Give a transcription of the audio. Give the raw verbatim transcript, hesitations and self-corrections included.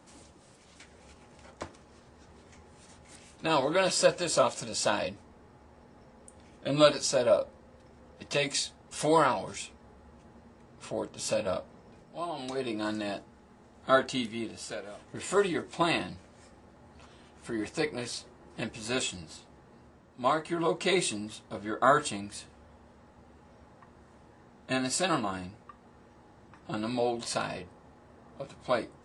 Now we're going to set this off to the side and let it set up. It takes four hours for it to set up. While I'm waiting on that R T V to set up, refer to your plan for your thickness and positions. Mark your locations of your archings and the center line on the mold side of the plate.